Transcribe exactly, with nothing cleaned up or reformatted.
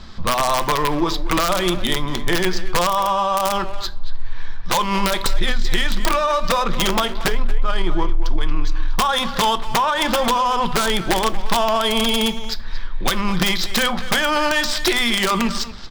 Barber was playing his part. The next is his brother, you might think they were twins. I thought by the wall they would fight. When these two Philistines